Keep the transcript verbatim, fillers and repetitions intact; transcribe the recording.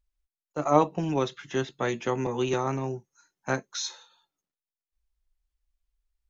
The album was produced by John Mariano Hicks.